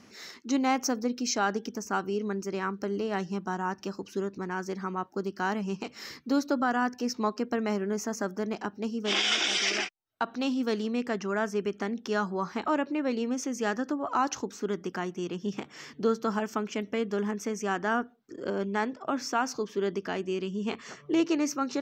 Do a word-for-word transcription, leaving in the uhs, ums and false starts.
जुनैद सफदर की शादी की तस्वीर मंजर आम पर ले आई हैं। बारात के खूबसूरत मनाजिर हम आपको दिखा रहे हैं। दोस्तों, बारात के इस मौके पर मेहरुनिसा सफदर ने अपने ही वलीमे का जोड़ा अपने ही वलीमे का जोड़ा ज़ेबे तन किया हुआ है और अपने वलीमे से ज़्यादा तो वो आज खूबसूरत दिखाई दे रही हैं। दोस्तों, हर फंक्शन पर दुल्हन से ज़्यादा नंद और सास खूबसूरत दिखाई दे रही हैं, लेकिन इस फंक्शन